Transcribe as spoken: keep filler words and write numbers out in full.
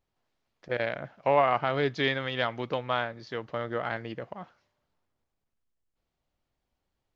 对，偶尔还会追那么一两部动漫，就是有朋友给我安利的话。